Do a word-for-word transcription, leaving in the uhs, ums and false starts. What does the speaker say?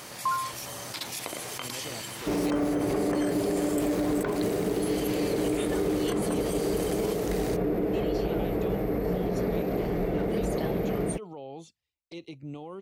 Rolls, it ignores